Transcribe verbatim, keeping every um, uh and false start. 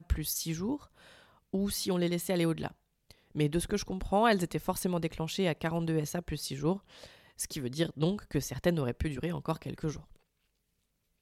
plus six jours, ou si on les laissait aller au-delà. Mais de ce que je comprends, elles étaient forcément déclenchées à quarante-deux S A plus six jours, ce qui veut dire donc que certaines auraient pu durer encore quelques jours.